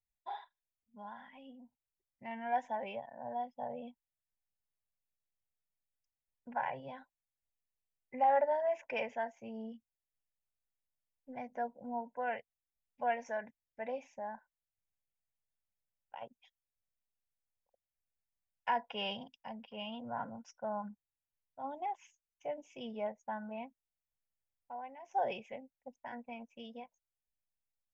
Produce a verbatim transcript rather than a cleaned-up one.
Ay, no, no la sabía, no la sabía. Vaya, la verdad es que es así, me tocó por, por sorpresa. Vaya, aquí, aquí vamos con, con unas sencillas también. O bueno, eso dicen, que están sencillas.